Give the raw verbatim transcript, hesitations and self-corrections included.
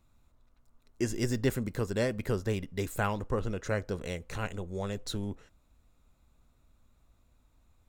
is is it different because of that? Because they they found the person attractive and kind of wanted to